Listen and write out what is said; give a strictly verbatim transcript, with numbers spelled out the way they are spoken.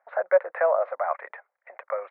"Had better tell us about it," interposed